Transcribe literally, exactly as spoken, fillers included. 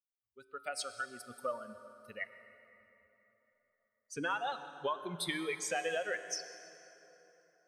with Professor Hermes McQuillan today. Sonata, welcome to Excited Utterance.